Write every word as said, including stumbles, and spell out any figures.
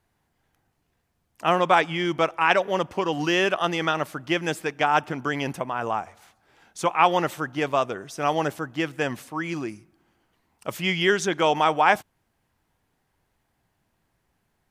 I don't know about you, but I don't want to put a lid on the amount of forgiveness that God can bring into my life. So I want to forgive others, and I want to forgive them freely. A few years ago, my wife